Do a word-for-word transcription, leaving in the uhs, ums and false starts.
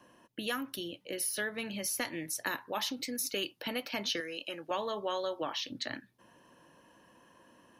Bianchi is serving his sentence at Washington State Penitentiary in Walla Walla, Washington.